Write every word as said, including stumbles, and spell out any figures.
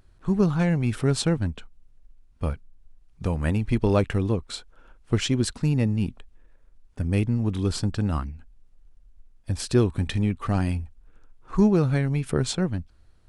Who will hire me for a servant?" But, though many people liked her looks, for she was clean and neat, the maiden would listen to none, and still continued crying, "Who will hire me for a servant?"